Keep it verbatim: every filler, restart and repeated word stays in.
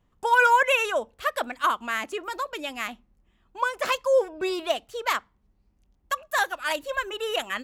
กูรู้ดีอยู่ถ้าเกิดมันออกมาชีวิตมันต้องเป็นยังไงมึงจะให้กูมีเด็กที่แบบต้องเจอกับอะไรที่มันไม่ดีอย่างนั้น